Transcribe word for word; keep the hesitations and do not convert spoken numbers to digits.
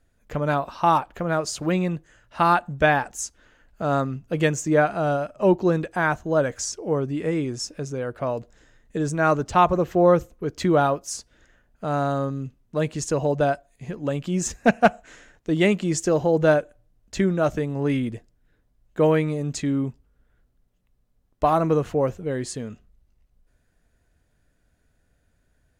coming out hot, coming out swinging hot bats um, against the uh, Oakland Athletics, or the A's as they are called. It is now the top of the fourth with two outs. Um, Yankees still hold that. Yankees? The Yankees still hold that two nothing lead going into bottom of the fourth very soon.